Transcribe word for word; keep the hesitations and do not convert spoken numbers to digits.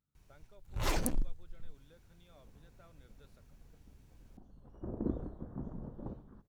ତାଙ୍କ ପୁଅ ବାବୁ ଜଣେ ଉଲ୍ଲେଖନୀୟ ଅଭିନେତା ଓ ନିର୍ଦ୍ଦେଶକ।